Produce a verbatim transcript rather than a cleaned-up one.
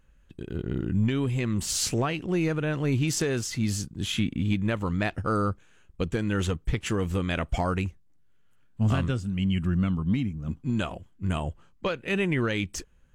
uh, knew him slightly, evidently. He says he's she he'd never met her, but then there's a picture of them at a party. Well, that um, doesn't mean you'd remember meeting them. No, no. But at any rate,